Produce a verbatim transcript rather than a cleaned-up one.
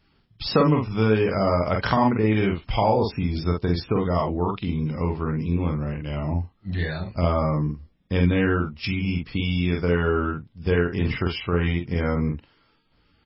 some of the uh, accommodative policies that they still got working over in England right now. Yeah. Um, and their G D P, their their interest rate, and